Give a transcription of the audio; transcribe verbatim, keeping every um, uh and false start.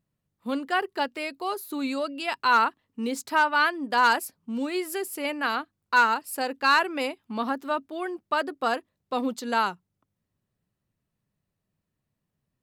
हुनकर कतेको सुयोग्य आ निष्ठावान दास मुइज्ज सेना आ सरकारमे महत्वपूर्ण पद पर पहुँचलाह।